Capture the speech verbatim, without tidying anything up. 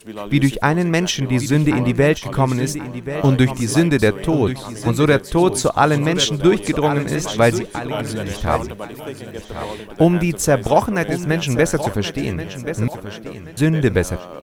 Wie durch einen Menschen die Sünde in die Welt gekommen ist und durch die Sünde der Tod und so der Tod zu allen Menschen durchgedrungen ist, weil sie alle gesündigt haben. Um die Zerbrochenheit des Menschen besser zu verstehen, Sünde besser